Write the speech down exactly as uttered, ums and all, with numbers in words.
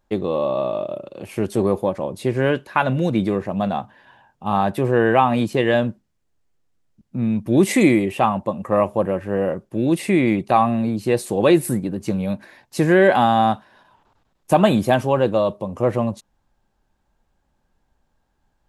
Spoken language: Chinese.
这个是罪魁祸首。其实他的目的就是什么呢？啊，就是让一些人，嗯，不去上本科，或者是不去当一些所谓自己的精英。其实啊，咱们以前说这个本科生。